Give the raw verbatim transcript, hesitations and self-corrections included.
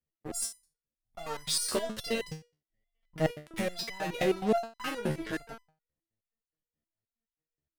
are sculpted. That there's gotta be, I mean, I don't know if you heard about